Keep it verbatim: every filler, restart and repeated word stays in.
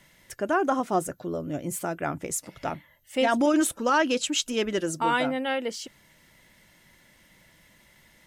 kadar daha fazla kullanılıyor Instagram, Facebook'tan. Facebook... Yani boynuz kulağa geçmiş diyebiliriz burada. Aynen öyle.